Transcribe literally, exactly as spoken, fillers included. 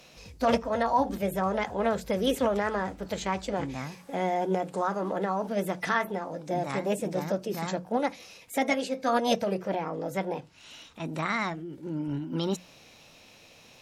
toliko ona obveza, ona, ono što je vislo nama potrošačima e, nad glavom, ona obveza kazna od da, pedeset do sto tisuća da. kuna, sada više to nije toliko realno, zar ne? Da, ministar